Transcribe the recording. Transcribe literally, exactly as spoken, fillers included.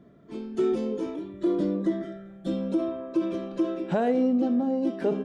Hay na may